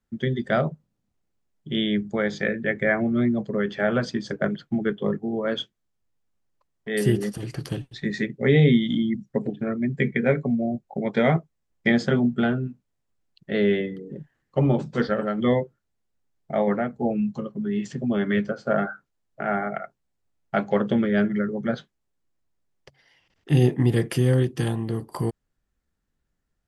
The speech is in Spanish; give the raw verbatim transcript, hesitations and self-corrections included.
punto indicado y pues eh, ya queda uno en aprovecharlas y sacarles como que todo el jugo a eso. Sí, Eh, total, total. sí, sí. Oye, y, y profesionalmente, ¿qué tal? ¿Cómo, cómo te va? ¿Tienes algún plan? Eh, como, pues hablando ahora con, con lo que me dijiste, como de metas a, a, a corto, mediano y largo plazo. Eh, mira que ahorita ando con